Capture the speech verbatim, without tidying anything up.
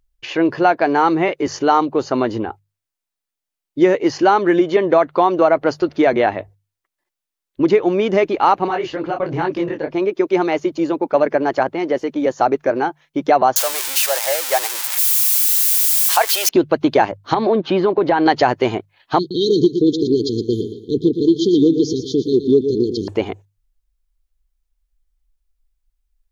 श्रृंखला का नाम है इस्लाम को समझना। यह इस्लाम रिलीजन डॉट कॉम द्वारा प्रस्तुत किया गया है। मुझे उम्मीद है कि आप हमारी श्रृंखला पर ध्यान केंद्रित रखेंगे, क्योंकि हम ऐसी चीजों को कवर करना चाहते हैं जैसे कि यह साबित करना कि क्या वास्तव में ईश्वर है या नहीं, हर चीज की उत्पत्ति क्या है। हम उन चीजों को जानना चाहते हैं, हम और अधिक खोज करना चाहते हैं और फिर परीक्षण योग्य साक्ष्यों का उपयोग करना चाहते हैं।